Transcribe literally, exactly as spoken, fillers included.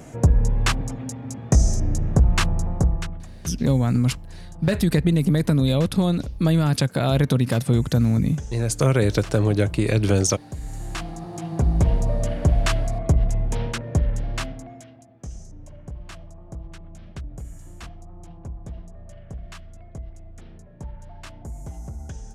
Jó van, most betűket mindenki megtanulja otthon, majd már csak a retorikát fogjuk tanulni. Én ezt arra értettem, hogy aki advanced...